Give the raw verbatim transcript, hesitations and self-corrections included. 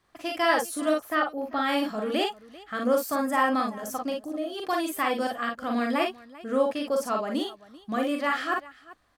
राखेका सुरक्षा उपायहरूले हाम्रो सञ्जालमा हुन सक्ने कुनै पनि साइबर आक्रमणलाई रोकेको छ भनी मैले राहत